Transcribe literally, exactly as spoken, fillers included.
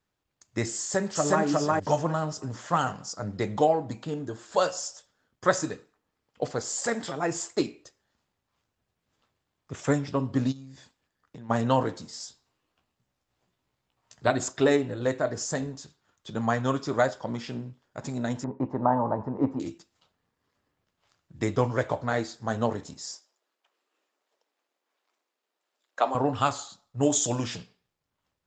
They centralized, centralized governance in France, and de Gaulle became the first president of a centralized state. The French don't believe in minorities. That is clear in a letter they sent to the Minority Rights Commission, I think in nineteen eighty-nine or nineteen eighty-eight. They don't recognize minorities. Cameroon has no solution